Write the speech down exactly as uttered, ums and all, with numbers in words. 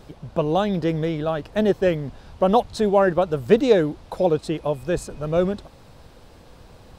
blinding me like anything, but I'm not too worried about the video quality of this at the moment.